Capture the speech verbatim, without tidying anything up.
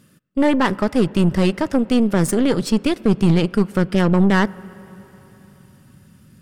nơi bạn có thể tìm thấy các thông tin và dữ liệu chi tiết về tỷ lệ cược và kèo bóng đá.